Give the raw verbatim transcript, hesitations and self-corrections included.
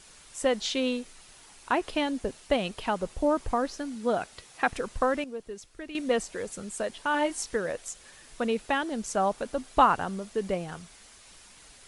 Said she, "I can but think how the poor parson looked, after parting with his pretty mistress in such high spirits, when he found himself at the bottom of the dam."